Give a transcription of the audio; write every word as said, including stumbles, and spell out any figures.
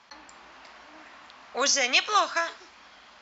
уже неплохо